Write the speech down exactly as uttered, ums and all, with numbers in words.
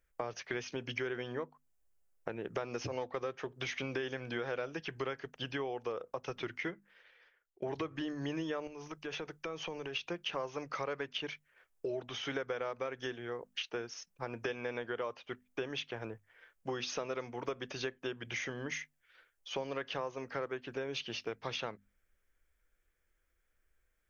Artık resmi bir görevin yok. Hani ben de sana o kadar çok düşkün değilim diyor herhalde ki bırakıp gidiyor orada Atatürk'ü. Orada bir mini yalnızlık yaşadıktan sonra işte Kazım Karabekir ordusuyla beraber geliyor. İşte s- hani denilene göre Atatürk demiş ki hani bu iş sanırım burada bitecek diye bir düşünmüş. Sonra Kazım Karabekir demiş ki işte paşam